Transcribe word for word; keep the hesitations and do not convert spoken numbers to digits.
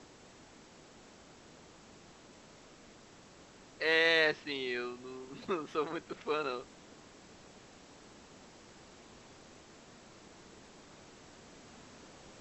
É, sim, eu não, não sou muito fã, não.